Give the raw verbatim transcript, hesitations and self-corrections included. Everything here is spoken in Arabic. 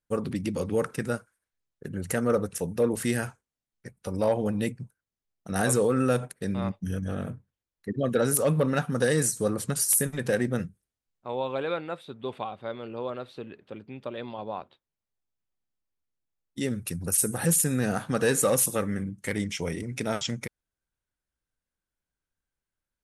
برضه بيجيب ادوار كده اللي الكاميرا بتفضله فيها، تطلعه هو النجم. انا عايز طب. اقول لك ان اه. آه، كريم عبد العزيز اكبر من احمد عز، ولا في نفس السن تقريبا. هو غالبا نفس الدفعة، فاهم؟ اللي هو نفس ال- الاتنين طالعين مع بعض. يمكن، بس بحس ان احمد عز اصغر من كريم شويه، يمكن عشان